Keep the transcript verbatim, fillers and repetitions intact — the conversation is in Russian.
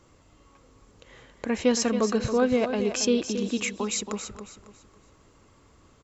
профессор богословия алексей ильич осипов